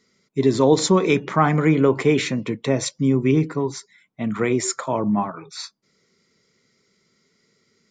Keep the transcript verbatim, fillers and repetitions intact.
It is also a primary location to test new vehicles and race car models.